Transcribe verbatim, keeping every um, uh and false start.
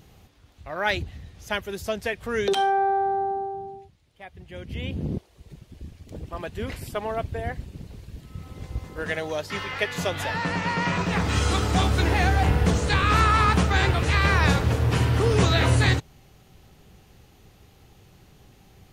All right, it's time for the sunset cruise. Captain Joe G, Mama Duke's somewhere up there. We're gonna uh, see if we can catch the sunset.